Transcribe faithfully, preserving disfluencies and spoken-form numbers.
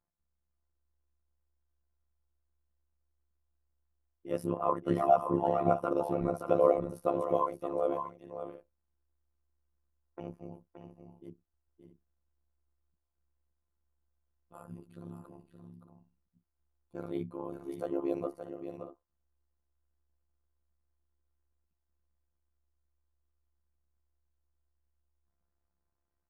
Y eso, ahorita ya bajo, ya en la tarde hace más calor, ahorita estamos como a veintinueve, veintinueve. Ujú, ujú. Y, y, ay, qué rico, qué rico. Qué rico, está lloviendo, está lloviendo.